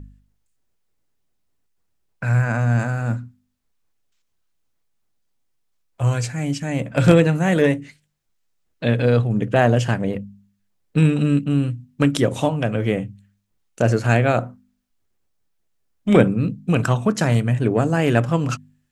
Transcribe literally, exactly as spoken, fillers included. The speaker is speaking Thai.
อ่าอ่าอ่าเออใช่ใช่เออจำได้เลยเออเออผมนึกได้แล้วฉากนี้อืมอืมอืมมันเกี่ยวข้องกันโอเคแต่สุดท้ายก็เหมือนเหมือนเขาเข้าใจไหมหรือว่าไล่แล้วเพิ่ม